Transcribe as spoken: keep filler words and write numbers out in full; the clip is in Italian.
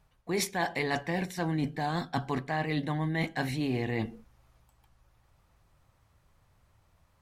Questa è la terza unità a portare il nome Aviere.